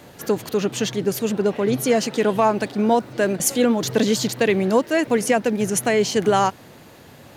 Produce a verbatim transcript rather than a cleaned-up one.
którzy przyszli do służby, do policji. Ja się kierowałam takim mottem z filmu czterdzieści cztery minuty. Policjantem nie zostaje się dla